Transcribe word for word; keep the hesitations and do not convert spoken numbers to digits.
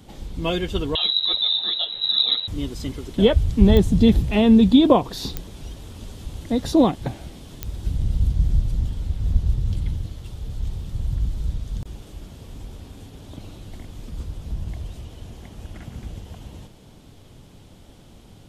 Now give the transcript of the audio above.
motor to the right. Near the centre of the car. Yep, and there's the diff and the gearbox. Excellent.